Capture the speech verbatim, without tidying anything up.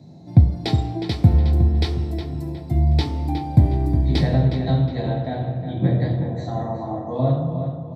Di dalam kita menjalankan ibadah puasa Ramadan,